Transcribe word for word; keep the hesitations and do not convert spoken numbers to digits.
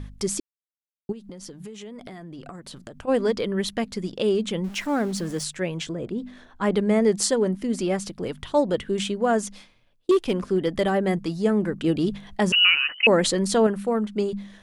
deceit, weakness of vision, and the arts of the toilet in respect to the age and charms of this strange lady, I demanded so enthusiastically of Talbot who she was, he concluded that I meant the younger beauty as a horse, and so informed me